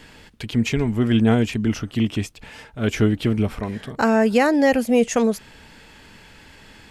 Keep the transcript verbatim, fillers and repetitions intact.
таким чином вивільняючи більшу кількість чоловіків для фронту? А я не розумію, чому